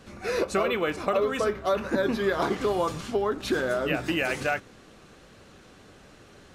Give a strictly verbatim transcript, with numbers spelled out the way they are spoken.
So anyways, part I of the reason... like, I'm edgy, I go on four chan. Yeah, yeah, exactly.